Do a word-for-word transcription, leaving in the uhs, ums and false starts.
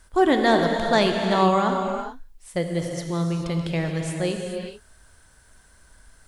Put another plate, Nora, said Missus Wilmington carelessly.